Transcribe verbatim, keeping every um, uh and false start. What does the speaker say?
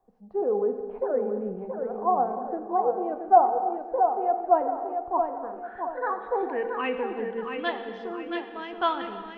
do is carry me in your arms and lay me across, set me upright in your posture. Hold it either with this leg or with my body.